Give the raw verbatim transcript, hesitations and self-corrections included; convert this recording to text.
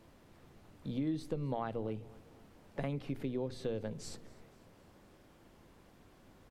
Use them mightily. Thank you for your servants.